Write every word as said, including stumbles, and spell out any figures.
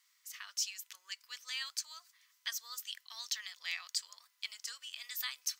is how to use the liquid layout tool as well as the alternate layout tool in Adobe InDesign